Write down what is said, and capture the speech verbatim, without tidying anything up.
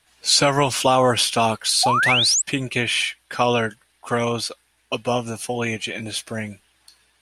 Several flower stalks, sometimes pinkish colored, grows above the foliage in the spring.